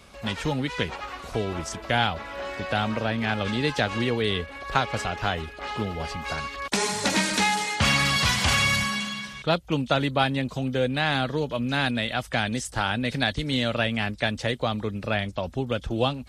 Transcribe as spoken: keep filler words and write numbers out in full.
ในช่วงวิกฤตโควิด สิบเก้า ติดตามรายงานเหล่านี้ได้จาก วี โอ เอ ภาคภาษาไทยกรุงวอชิงตันครับกลุ่มตาลิบันยังคงเดินหน้ารวบอำนาจในอัฟกานิสถานในขณะที่มีรายงานการใช้ความรุนแรงต่อผู้ประท้วง